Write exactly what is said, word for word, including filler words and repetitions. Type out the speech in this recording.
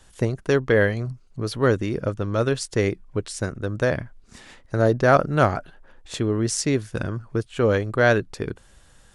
think their bearing was worthy of the mother state which sent them there, and I doubt not she will receive them with joy and gratitude.